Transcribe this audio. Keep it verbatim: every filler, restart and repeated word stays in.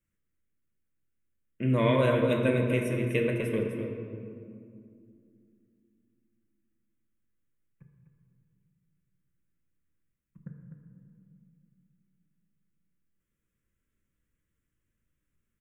No, a ver, cuéntame qué es, qué es la cazuela.